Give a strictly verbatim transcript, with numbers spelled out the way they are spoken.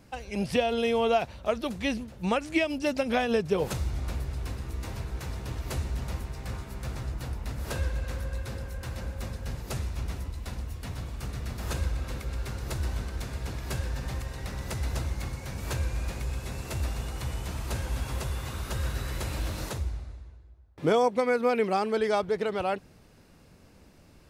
इनसे हल नहीं हो रहा। और तुम किस मर्ज की हमसे तनख्वाहें लेते हो? मैं हूं आपका मेज़बान इमरान मलिक, आप देख रहे हैं मेरान।